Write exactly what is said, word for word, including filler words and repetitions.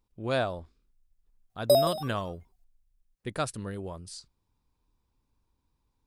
Well, I do not know. The customary ones.